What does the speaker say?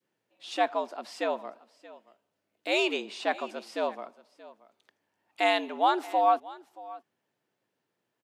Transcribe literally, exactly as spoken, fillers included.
shekels of silver. eighty shekels of silver. And one-fourth